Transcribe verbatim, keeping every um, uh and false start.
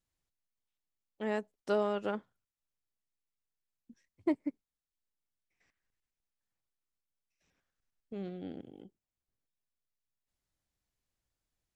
Evet, doğru. Hmm.